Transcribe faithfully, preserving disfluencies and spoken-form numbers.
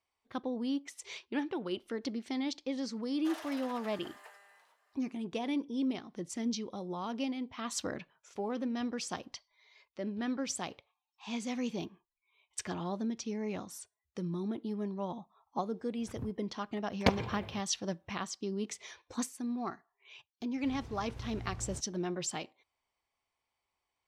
couple weeks. You don't have to wait for it to be finished. It is waiting for you already. You're going to get an email that sends you a login and password for the member site. The member site has everything. It's got all the materials. The moment you enroll, all the goodies that we've been talking about here on the podcast for the past few weeks, plus some more. And you're going to have lifetime access to the member site.